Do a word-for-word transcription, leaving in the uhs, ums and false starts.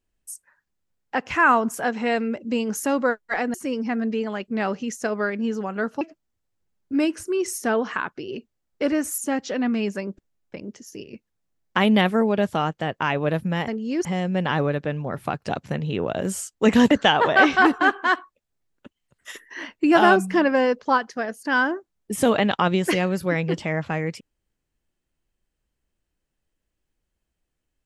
accounts of him being sober and seeing him and being like, no, he's sober and he's wonderful, makes me so happy. It is such an amazing thing to see. I never would have thought that I would have met and you- him and I would have been more fucked up than he was. Like, look at it that way. Yeah, that um, was kind of a plot twist, huh? So, and obviously I was wearing a Terrifier t-